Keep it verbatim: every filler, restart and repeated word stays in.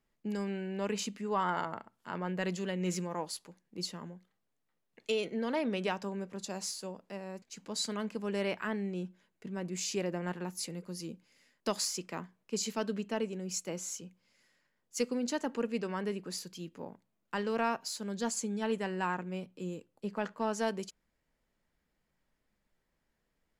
non, non riesci più a, a mandare giù l'ennesimo rospo, diciamo. E non è immediato come processo, eh, ci possono anche volere anni prima di uscire da una relazione così tossica, che ci fa dubitare di noi stessi. Se cominciate a porvi domande di questo tipo, allora sono già segnali d'allarme e, e qualcosa dec-